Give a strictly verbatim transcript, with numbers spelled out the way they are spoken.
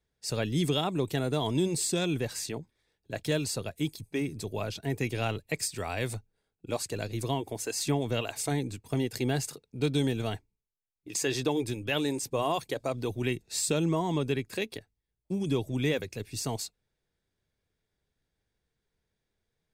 sera livrable au Canada en une seule version, laquelle sera équipée du rouage intégral X-Drive lorsqu'elle arrivera en concession vers la fin du premier trimestre de deux mille vingt. Il s'agit donc d'une berline sport capable de rouler seulement en mode électrique ou de rouler avec la puissance